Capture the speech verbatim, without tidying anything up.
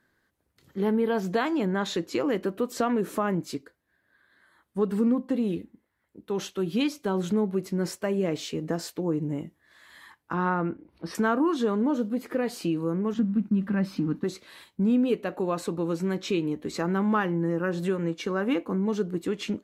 Для мироздания наше тело – это тот самый фантик. Вот внутри то, что есть, должно быть настоящее, достойное. А снаружи он может быть красивый, он может быть некрасивый. То есть не имеет такого особого значения. То есть аномально рожденный человек, он может быть очень